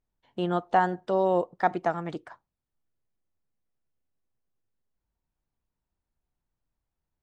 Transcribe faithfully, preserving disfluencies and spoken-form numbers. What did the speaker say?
y no tanto Capitán América.